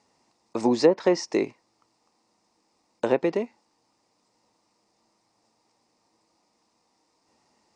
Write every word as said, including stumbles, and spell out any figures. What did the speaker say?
Vous êtes resté. Répétez.